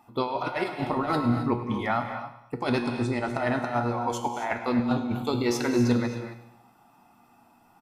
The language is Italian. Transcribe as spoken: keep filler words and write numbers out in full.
Ha lei un problema di diplopia, che poi detto così in realtà, in realtà ho scoperto tutto di essere leggermente